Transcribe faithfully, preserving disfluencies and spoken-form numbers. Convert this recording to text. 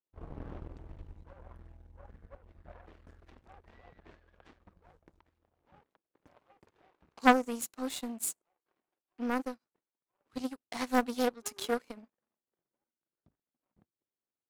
All of these potions. Mother, will you ever be able to cure him?